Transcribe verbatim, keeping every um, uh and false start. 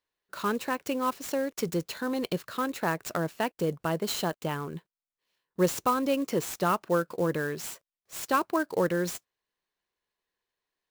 Contracting officer to determine if contracts are affected by the shutdown. Responding to stop work orders. Stop work orders